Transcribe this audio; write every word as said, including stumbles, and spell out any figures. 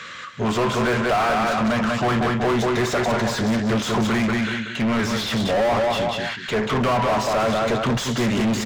Os outros detalhes, como é que foi depois desse acontecimento, eu descobri que não existe morte, que é tudo uma passagem, que é tudo experiência.